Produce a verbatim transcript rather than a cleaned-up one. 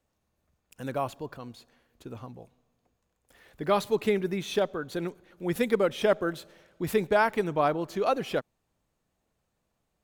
And the gospel comes to the humble. The gospel came to these shepherds, and when we think about shepherds, we think back in the Bible to other shepherds.